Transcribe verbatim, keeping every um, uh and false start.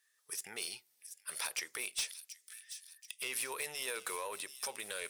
with me and Patrick Beach. If you're in the yoga world, you probably know